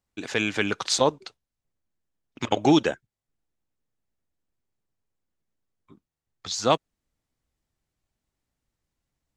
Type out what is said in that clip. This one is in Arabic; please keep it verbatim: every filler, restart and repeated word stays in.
في ال... في الاقتصاد موجوده. بالظبط.